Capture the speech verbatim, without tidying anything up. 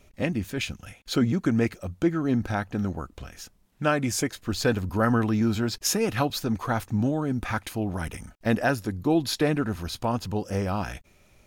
and efficiently, so you can make a bigger impact in the workplace. ninety-six percent of Grammarly users say it helps them craft more impactful writing. And as the gold standard of responsible A I,